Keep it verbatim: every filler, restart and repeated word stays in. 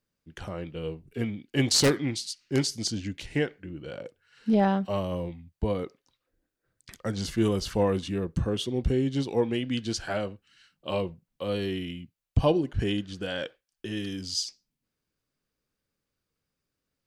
kind of. In in certain instances, you can't do that. Yeah. Um, but I just feel as far as your personal pages, or maybe just have a a public page that is